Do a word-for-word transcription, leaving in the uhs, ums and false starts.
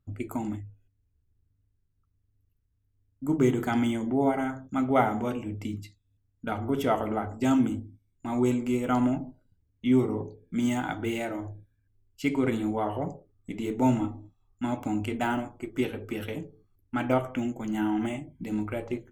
ki kome gubedo ka miyo bura magwar bot lutic dok gucoko lwak jami ma welgi romo yuro mia abiro ci guringo woko idye boma ma opong ki dano ki pikipiki ma dok tung kunyao me Democratic